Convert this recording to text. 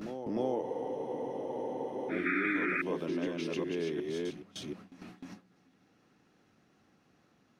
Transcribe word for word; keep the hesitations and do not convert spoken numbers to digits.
More, more for the man that